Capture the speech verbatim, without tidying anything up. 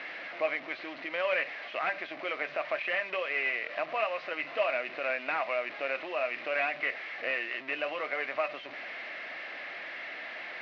proprio in queste ultime ore, anche su quello che sta facendo, e è un po' la vostra vittoria, la vittoria del Napoli, la vittoria tua, la vittoria anche eh, del lavoro che avete fatto su...